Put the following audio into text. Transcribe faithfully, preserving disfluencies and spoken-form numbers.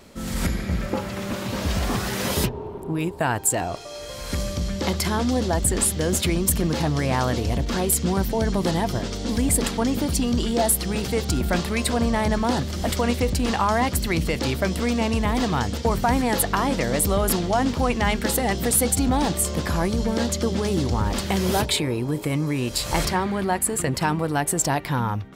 We thought so. At Tom Wood Lexus, those dreams can become reality at a price more affordable than ever. Lease a twenty fifteen E S three fifty from three hundred twenty-nine dollars a month, a twenty fifteen R X three fifty from three hundred ninety-nine dollars a month, or finance either as low as one point nine percent for sixty months. The car you want, the way you want, and luxury within reach at Tom Wood Lexus and tom wood lexus dot com.